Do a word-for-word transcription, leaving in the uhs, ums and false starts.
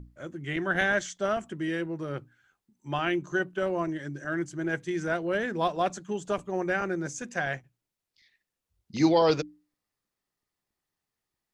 at the Gamer Hash stuff to be able to mine crypto on your and earning some N F Ts that way. Lot, lots of cool stuff going down in the city. You are the